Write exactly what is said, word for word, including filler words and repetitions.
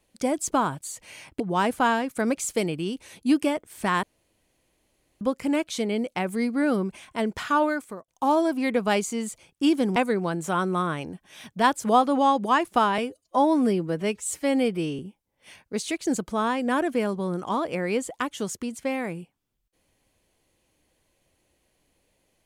dead spots. Wi-Fi from Xfinity, you get fast connection in every room and power for all of your devices, even when everyone's online. That's wall-to-wall Wi-Fi only with Xfinity. Restrictions apply, not available in all areas. Actual speeds vary.